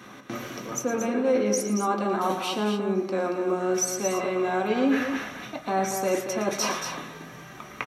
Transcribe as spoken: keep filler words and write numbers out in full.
Surrender is not an option. The mercenary accepted.